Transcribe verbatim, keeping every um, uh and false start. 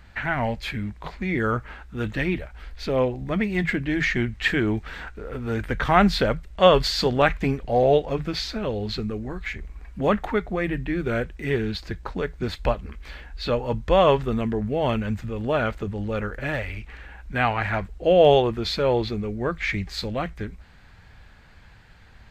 how to clear the data. So let me introduce you to the, the concept of selecting all of the cells in the worksheet. One quick way to do that is to click this button. So above the number one and to the left of the letter A, now I have all of the cells in the worksheet selected.